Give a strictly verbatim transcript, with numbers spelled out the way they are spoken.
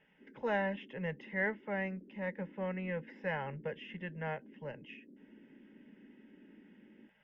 clashed in a terrifying cacophony of sound, but she did not flinch.